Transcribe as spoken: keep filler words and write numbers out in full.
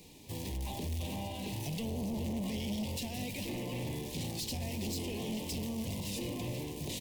I don't wanna be a tiger, 'cause tigers play too rough.